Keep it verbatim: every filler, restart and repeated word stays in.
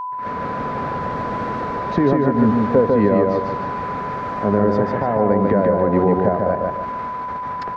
two hundred thirty yards, and there is a howling gale when you walk out there.